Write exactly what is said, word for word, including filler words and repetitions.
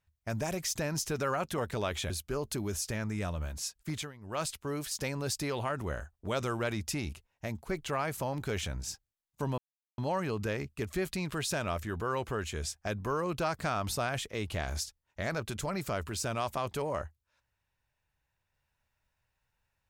And that extends to their outdoor collection, is built to withstand the elements, featuring rust-proof stainless steel hardware, weather-ready teak, and quick-dry foam cushions. For Memorial Day, get fifteen percent off your Burrow purchase at burrow.com slash ACAST and up to twenty-five percent off outdoor.